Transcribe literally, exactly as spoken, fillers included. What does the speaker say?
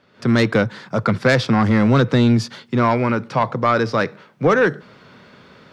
to make a, a confession on here. And one of the things, you know, I want to talk about is like, what are